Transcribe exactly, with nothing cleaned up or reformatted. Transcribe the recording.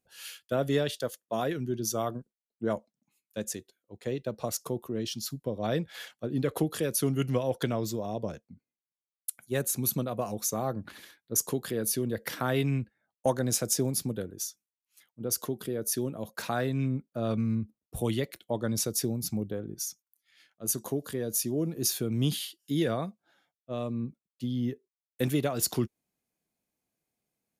da wäre ich dabei und würde sagen, ja, that's it. Okay, da passt Co-Creation super rein, weil in der Co-Kreation würden wir auch genauso arbeiten. Jetzt muss man aber auch sagen, dass Co-Kreation ja kein Organisationsmodell ist und dass Co-Kreation auch kein ähm, Projektorganisationsmodell ist. Also Co-Kreation ist für mich eher ähm, die entweder als Kultur